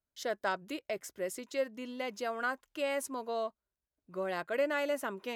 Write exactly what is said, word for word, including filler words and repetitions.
शताब्दी एक्स्प्रेसीचेर दिल्ल्या जेवणांत केंस मगो, गळ्याकडेन आयलें सामकें.